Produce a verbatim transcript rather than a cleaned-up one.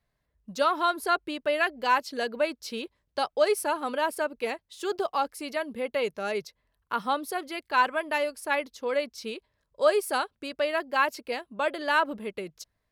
जँ हमसब पीपरिक गाछ लगबैत छी तँ ओहिसँ हमरासबकेँ शुद्ध ऑक्सीजन भेटैत अछि आ हमसब जे कार्बन डाइऑक्साइड छोड़ैत छी ओहिसँ पीपरिक गाछकेँ बड्ड लाभ भेटैत छै।